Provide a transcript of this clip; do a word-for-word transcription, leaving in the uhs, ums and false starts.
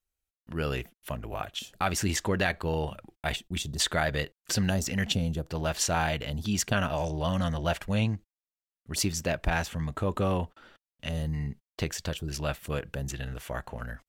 really fun to watch. Obviously, he scored that goal. I sh- we should describe it. Some nice interchange up the left side, and he's kind of all alone on the left wing. Receives that pass from Moukoko and takes a touch with his left foot, bends it into the far corner.